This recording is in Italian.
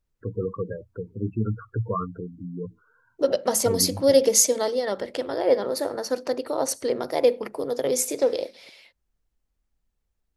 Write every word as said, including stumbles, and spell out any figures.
tutto quello che ho detto, ritiro tutto quanto, oddio. Vabbè, ma siamo Oddio. sicuri che sia un alieno perché magari non lo so, è una sorta di cosplay, magari è qualcuno travestito che